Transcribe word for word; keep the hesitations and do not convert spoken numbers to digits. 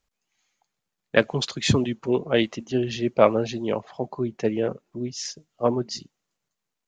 La construction du pont a été dirigée par l'ingénieur franco-italien Luis Ramozzi.